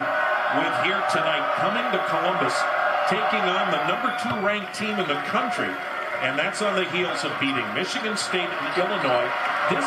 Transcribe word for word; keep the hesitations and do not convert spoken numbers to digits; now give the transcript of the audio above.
With here tonight, coming to Columbus, taking on the number two ranked team in the country, and that's on the heels of beating Michigan State and Illinois. This